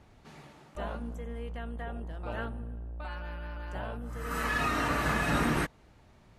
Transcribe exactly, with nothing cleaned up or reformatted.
Dum diddly dum dum dum dum. Dum diddly dum dum dum.